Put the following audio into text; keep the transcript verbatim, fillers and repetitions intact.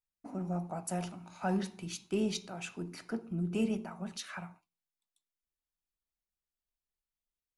хургуу гозойлгон хоёр тийш дээш доош хөдлөхөд нүдээрээ дагуулж харав.